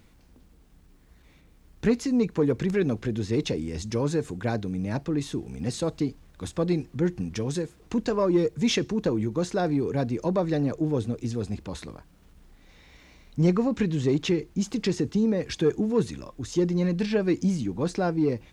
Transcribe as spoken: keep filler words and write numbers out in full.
Predsjednik poljoprivrednog preduzeća I S Joseph u gradu Minneapolisu u Minnesoti, gospodin Burton Joseph, putovao je više puta u Jugoslaviju radi obavljanja uvozno-izvoznih poslova. Njegovo preduzeće ističe se time što je uvozilo u Sjedinjene Države iz Jugoslavije